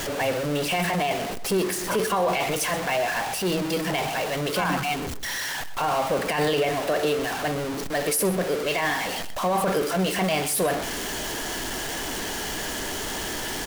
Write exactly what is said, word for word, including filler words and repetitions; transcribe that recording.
ไปมันมีแค่คะแนนที่ที่เข้าแอดมิชชั่นไปอะค่ะที่ยื่นคะแนนไปมันมีแค่คะแนนผลการเรียนของตัวเองอะมันมันไปสู้คนอื่นไม่ได้เพราะว่าคนอื่นเขามีคะแนนส่วน